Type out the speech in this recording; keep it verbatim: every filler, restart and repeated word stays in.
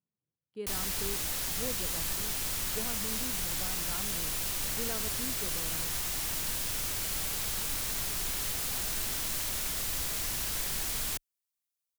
کہ رامٹیک وہ جگہ تھی جہاں ہندو بھگوان رام نے ضلع وطنی کے دوران